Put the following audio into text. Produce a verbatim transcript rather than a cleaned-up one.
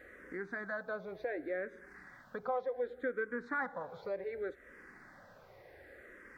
You say that doesn't say, yes, because it was to the disciples that he was